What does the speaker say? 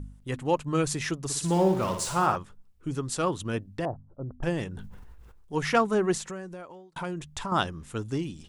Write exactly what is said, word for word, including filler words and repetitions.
Yet what mercy should the small gods have, who themselves made death and pain? Or shall they restrain their old hound Time for thee?